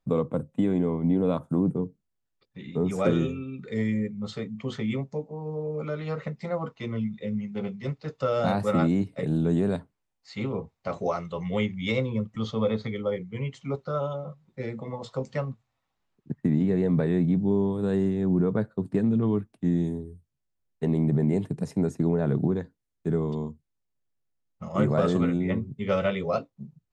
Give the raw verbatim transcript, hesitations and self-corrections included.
todos los partidos y no, ni uno da fruto. Sí, Entonces, igual, eh, no sé, tú seguí un poco la Liga Argentina porque en el en Independiente está, ah, bueno, sí, eh, el Loyola. sí, bo, está jugando muy bien y incluso parece que el Bayern Múnich lo está eh, como scouteando. Sí, vi que habían varios equipos de Europa scouteándolo porque en Independiente está haciendo así como una locura. Pero No, él juega súper bien igual, y Cabral igual.